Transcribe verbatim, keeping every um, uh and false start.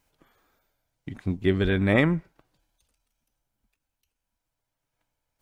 You can give it a name.